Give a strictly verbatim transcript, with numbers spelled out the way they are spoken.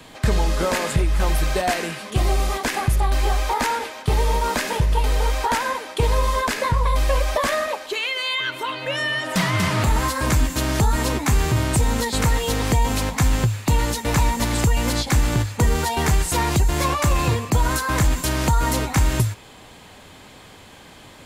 Come on, girls, here comes the daddy. Give it up, don't stop your body. Give it up, we came to party. Give it up now, everybody. Give it up for music. One, too much money in the bank. Hands at the end of the screen and shout. When we're inside your bed. One, one.